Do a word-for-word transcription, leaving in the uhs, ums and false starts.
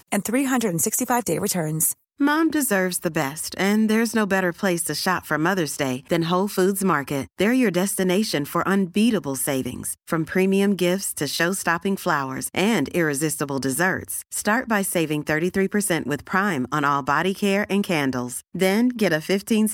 and three sixty-five day returns. Mom deserves the best, and there's no better place to shop for Mother's Day than Whole Foods Market. They're your destination for unbeatable savings, from premium gifts to show-stopping flowers and irresistible desserts. Start by saving thirty-three percent with Prime on all body care and candles. Then get a fifteen